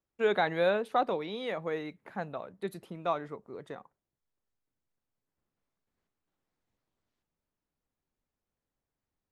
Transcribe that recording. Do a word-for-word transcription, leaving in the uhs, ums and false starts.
是感觉刷抖音也会看到，就是听到这首歌这样。